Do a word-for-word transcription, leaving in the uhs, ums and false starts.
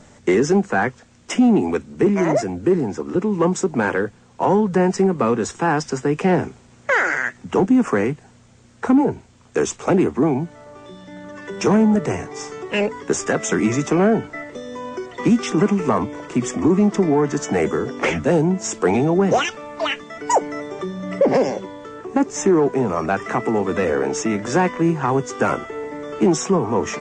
is, in fact, teeming with billions and billions of little lumps of matter, all dancing about as fast as they can. Don't be afraid. Come in. There's plenty of room. Join the dance. The steps are easy to learn. Each little lump keeps moving towards its neighbor and then springing away. Let's zero in on that couple over there and see exactly how it's done, in slow motion.